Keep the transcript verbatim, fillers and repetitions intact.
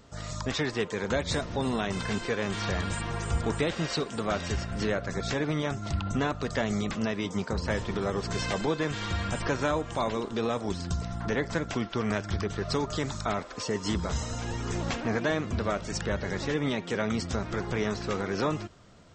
На чарзе перадача онлайн-канферэнцыя. У пятніцу двадцать девятого чэрвеня на пытанні наведнікаў сайту Беларускай свабоды адказаў Павел Белавуз, дырэктар культурнай адкрытай пляцоўкі «Арт-сядзіба». Нагадаем, двадцать пятого чэрвеня кіраўніцтва прадпрыемства «Гарызонт»